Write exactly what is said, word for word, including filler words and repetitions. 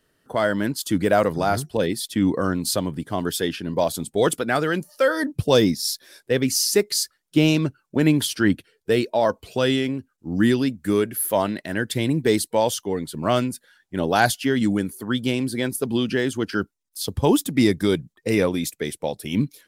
requirements to get out of last mm-hmm. place to earn some of the conversation in Boston sports, but now they're in third place. They have a six-game winning streak. They are playing really good, fun, entertaining baseball, scoring some runs. You know, last year you win three games against the Blue Jays, which are supposed to be a good A L East baseball team.